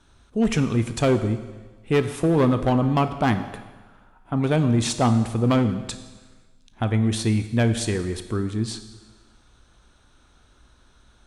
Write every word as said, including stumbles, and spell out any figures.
Fortunately for Toby, he had fallen upon a mud bank and was only stunned for the moment, having received no serious bruises.